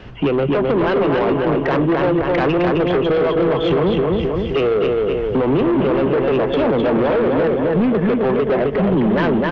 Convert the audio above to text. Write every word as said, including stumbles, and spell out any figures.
Si en esta semana no hay cambios radicales en el proceso de vacunación, eh, lo mismo, la interpelación, en realidad, es que porque ya es criminal.